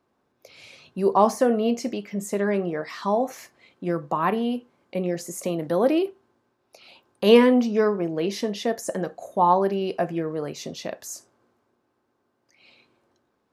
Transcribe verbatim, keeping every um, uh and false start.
You also need to be considering your health, your body, and your sustainability, and your relationships and the quality of your relationships.